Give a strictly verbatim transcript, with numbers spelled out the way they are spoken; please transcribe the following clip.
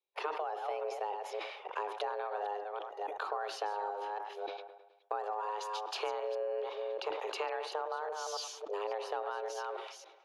couple of things that I've done over the, the course of for the last ten, ten, ten or so months, nine or so months.